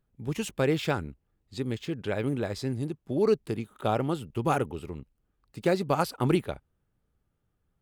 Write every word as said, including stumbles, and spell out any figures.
بہٕ چھس پریشان ز مےٚ چھ ڈرایونگ لائسنہِ ہٕنٛد پوٗرٕ طریقہٕ کار منٛز دوبارٕ گزرن تکیاز بہٕ آس امریکہ۔